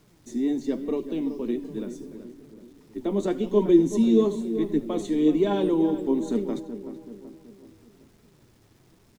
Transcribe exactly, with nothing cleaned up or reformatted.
Presidencia pro tempore de la sede. Estamos aquí convencidos que este espacio de diálogo, concertación,